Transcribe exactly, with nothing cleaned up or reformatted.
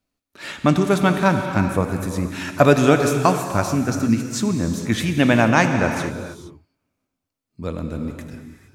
»Man tut, was man kann«, antwortete sie, »aber du solltest aufpassen, dass du nicht zunimmst. Geschiedene Männer neigen dazu.« Wallander nickte.